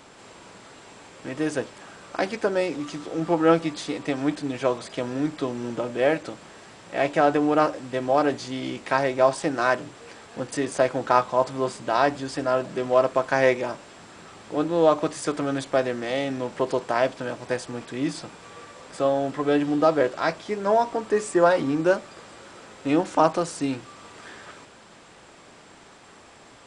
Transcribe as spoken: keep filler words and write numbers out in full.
Bem interessante. Aqui também, um problema que tem muito nos jogos que é muito mundo aberto, é aquela demora, demora de carregar o cenário. Quando você sai com o carro com alta velocidade e o cenário demora para carregar. Quando aconteceu também no Spider-Man, no Prototype também acontece muito isso. São um problema de mundo aberto. Aqui não aconteceu ainda nenhum fato assim.